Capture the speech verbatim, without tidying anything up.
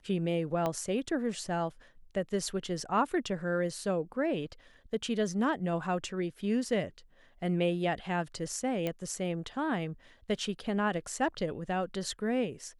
She may well say to herself that this which is offered to her is so great that she does not know how to refuse it, and may yet have to say at the same time that she cannot accept it without disgrace.